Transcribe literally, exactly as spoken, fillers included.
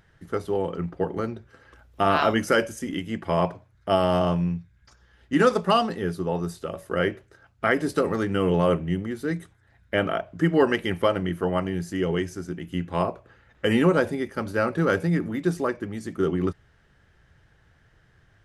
Festival in Portland. Uh, I'm Wow. excited to see Iggy Pop. Um, you know, the problem is with all this stuff, right? I just don't really know a lot of new music. And I, people were making fun of me for wanting to see Oasis and Iggy Pop. And you know what I think it comes down to? I think it, we just like the music that we listen